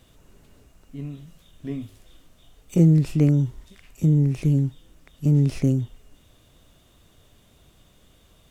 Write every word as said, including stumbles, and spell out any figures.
Inling. Inling, inling, inling.